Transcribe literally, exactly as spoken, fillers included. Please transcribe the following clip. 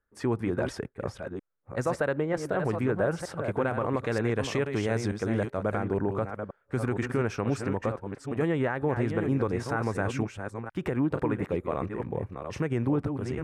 Wilders-ékkel. Ez azt eredményezte, hogy Wilders, aki korábban annak ellenére sértő jelzőkkel illette a bevándorlókat, közülük is különösen a muszlimokat, hogy anyai ágon részben indonéz származású, kikerült a politikai karanténból, és megindult a közép.